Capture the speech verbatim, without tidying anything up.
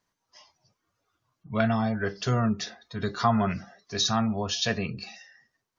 When I returned to the common, the sun was setting.